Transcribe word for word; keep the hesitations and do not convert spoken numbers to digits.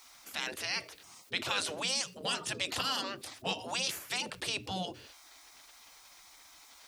Fantech, because we want to become what we think people